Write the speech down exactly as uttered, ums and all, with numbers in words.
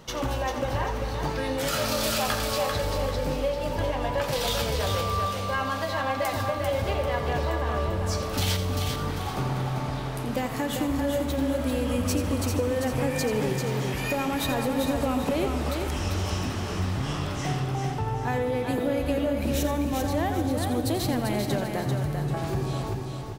সময় লাগবে না, দুই মিনিটের মধ্যে সব কিছু একসাথে ভেজে নিলে কিন্তু সেমাইটা ফেলে দিয়ে যাবে। তো আমাদের সেমাইটা একদম রেডি, এটা আমরা এখন নামিয়ে নিচ্ছি। দেখার সুন্দরের জন্য দিয়ে দিচ্ছি কুচি করে রাখা চেরি। তো আমার সাজুগুজু কমপ্লিট আর রেডি হয়ে গেল ভীষণ মজার মুচমুচে সেমাইয়ের জর্দা।